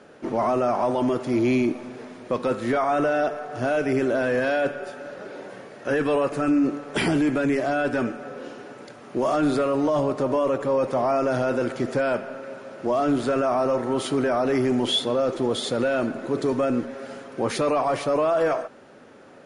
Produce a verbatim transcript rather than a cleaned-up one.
وعلى عظمته، فقد جعل هذه الآيات عبرة لبني آدم، وأنزل الله تبارك وتعالى هذا الكتاب، وأنزل على الرسل عليهم الصلاة والسلام كتبا وشرع شرائع